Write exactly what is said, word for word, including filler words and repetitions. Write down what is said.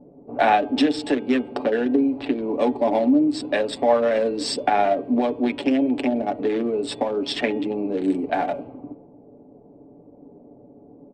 Uh, just to give clarity to Oklahomans as far as uh, what we can and cannot do as far as changing the uh,